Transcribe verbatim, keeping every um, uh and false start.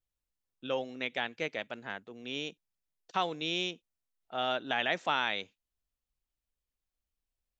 ลงในการแก้ไขปัญหาตรงนี้เท่านี้หลายๆฝ่าย